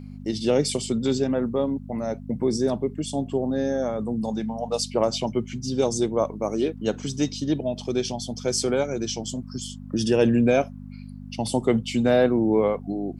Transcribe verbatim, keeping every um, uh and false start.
Et je dirais que sur ce deuxième album qu'on a composé un peu plus en tournée, euh, donc dans des moments d'inspiration un peu plus divers et variés, il y a plus d'équilibre entre des chansons très solaires et des chansons plus, je dirais, lunaires. Chansons comme Tunnel ou, euh, ou,